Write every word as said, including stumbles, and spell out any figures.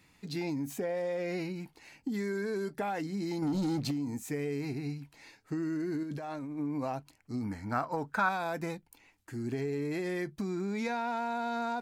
人生愉快に人生普段は梅が丘でクレープ屋